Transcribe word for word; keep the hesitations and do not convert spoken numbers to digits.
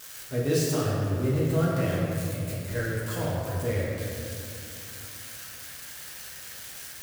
By this time, the wind had gone down and comparative calm prevailed.